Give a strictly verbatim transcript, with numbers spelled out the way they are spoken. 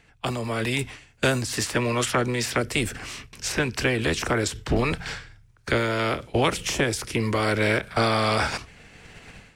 anomalii în sistemul nostru administrativ. Sunt trei legi care spun că orice schimbare a